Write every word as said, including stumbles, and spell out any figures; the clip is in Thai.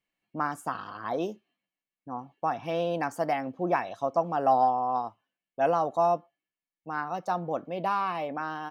มาสายเนาะปล่อยให้นักแสดงผู้ใหญ่เขาต้องมารอแล้วเราก็มาก็จำบทไม่ได้มา